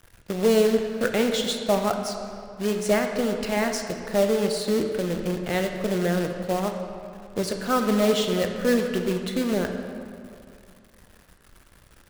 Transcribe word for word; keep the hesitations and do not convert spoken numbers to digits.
The wind, her anxious thoughts, the exacting task of cutting a suit from an inadequate amount of cloth, was a combination that proved to be too much.